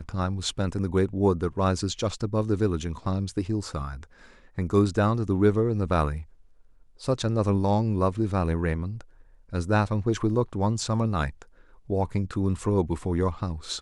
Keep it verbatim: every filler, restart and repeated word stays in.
Time was spent in the great wood that rises just above the village and climbs the hillside, and goes down to the river in the valley. Such another long, lovely valley, Raymond, as that on which we looked one summer night, walking to and fro before your house.